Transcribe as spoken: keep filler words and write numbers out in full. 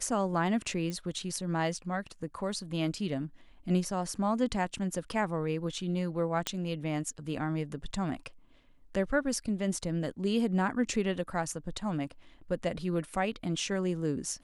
saw a line of trees which he surmised marked the course of the Antietam, and he saw small detachments of cavalry which he knew were watching the advance of the Army of the Potomac. Their purpose convinced him that Lee had not retreated across the Potomac, but that he would fight and surely lose.